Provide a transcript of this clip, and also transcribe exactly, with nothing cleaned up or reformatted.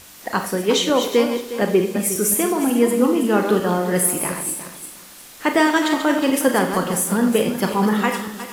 افزایش یافته و به بیست و سه ممیز دو میلیارد دلار رسیده است. حداقل چهار کلیسا در پاکستان به اتهام حجم